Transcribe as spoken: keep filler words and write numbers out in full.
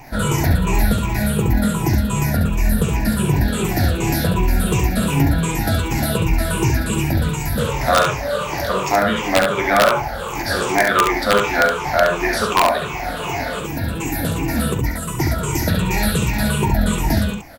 Uh, Tony from Over the Go, it was Megadog in Tokyo, and it's a party.